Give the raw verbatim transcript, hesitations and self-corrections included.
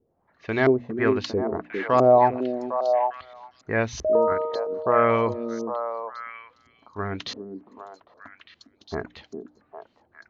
So now we should be able to say trust. Yes, grunt, crow, grunt, ant.